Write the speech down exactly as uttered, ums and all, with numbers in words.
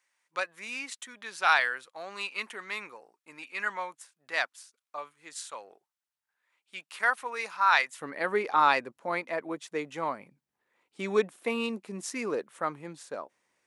But these two desires only intermingle in the innermost depths of his soul. He carefully hides from every eye the point at which they join. He would fain conceal it from himself.